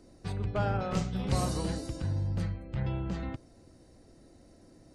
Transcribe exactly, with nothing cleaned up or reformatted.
Ask about tomorrow.